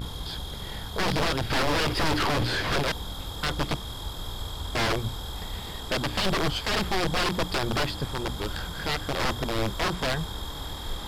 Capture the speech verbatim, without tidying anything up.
Of de radio werkt niet goed. We bevinden ons vijfhonderd meter ten westen van de brug. Graag een opening over.